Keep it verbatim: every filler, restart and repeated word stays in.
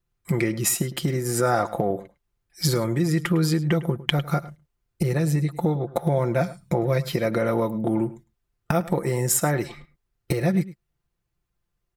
ng'egisiikirizzaako. Zombi zituuziddwa ku ttaka era ziriko obukonda obwa kiragala waggulu. Apo ensale erabika